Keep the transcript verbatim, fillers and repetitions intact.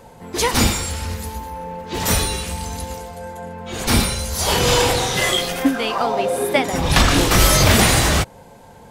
They always said I was